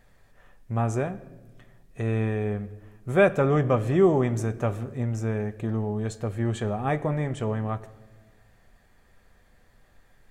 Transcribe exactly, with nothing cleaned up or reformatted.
מה זה? ותלוי ב-view, אם זה, אם זה כאילו, יש את ה-view של האייקונים, שרואים רק